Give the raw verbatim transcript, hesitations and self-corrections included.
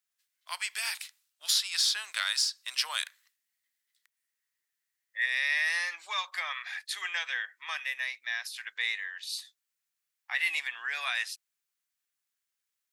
I'll be back. We'll see you soon, guys. Enjoy it. And welcome to another Monday Night Master Debaters. I didn't even realize